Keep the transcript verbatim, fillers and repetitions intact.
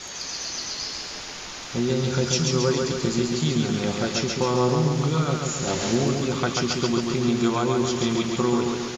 Я не хочу говорить позитивно, я хочу поругаться. Вот я хочу, чтобы ты не говорил что-нибудь против.